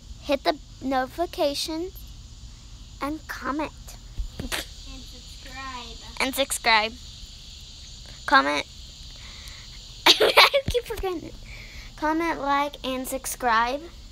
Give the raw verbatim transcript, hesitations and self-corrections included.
hit the notification, and comment. And subscribe. And subscribe. Comment. I keep forgetting it. Comment, like, and subscribe.